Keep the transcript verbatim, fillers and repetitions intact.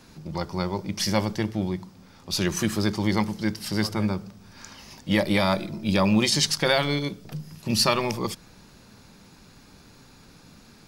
o Black Label, e precisava ter público. Ou seja, eu fui fazer televisão para poder fazer stand-up. E, e, há, e há humoristas que se calhar começaram a